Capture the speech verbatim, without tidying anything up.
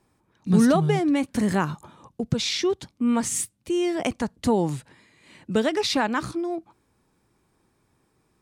הוא לא באמת רע, הוא פשוט מסתיר את הטוב. ברגע שאנחנו